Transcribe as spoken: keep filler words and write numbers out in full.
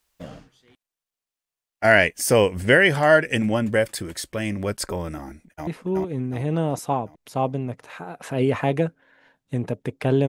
All right, so very hard in one breath to explain what's going on. Now, شايفه ان هنا صعب صعب انك تحقق في اي حاجة انت بتتكلم